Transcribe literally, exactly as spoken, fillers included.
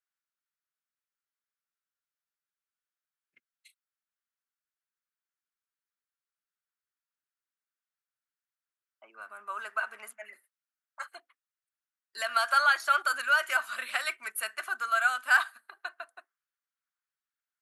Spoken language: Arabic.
أيوه، ما أنا باقول لك بقى بالنسبة ل لمّا أطلّع الشنطة دلوقتي هاورّيها لِك متستفة دولارات ها.